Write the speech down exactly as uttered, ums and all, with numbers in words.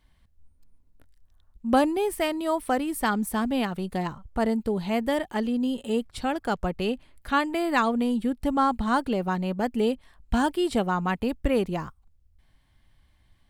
બંને સૈન્યો ફરી સામસામે આવી ગયા, પરંતુ હૈદર અલીની એક છળકપટે ખાંડે રાવને યુદ્ધમાં ભાગ લેવાને બદલે ભાગી જવા માટે પ્રેર્યા.